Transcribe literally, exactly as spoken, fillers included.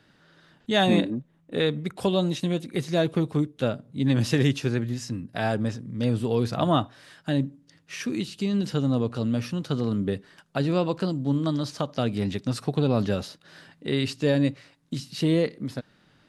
Hı Yani hı. e, bir kolanın içine birazcık etil alkol koyup da yine meseleyi çözebilirsin eğer me- mevzu oysa, ama hani şu içkinin de tadına bakalım ya, şunu tadalım bir. Acaba bakalım bundan nasıl tatlar gelecek, nasıl kokular alacağız. E, işte yani iş- şeye mesela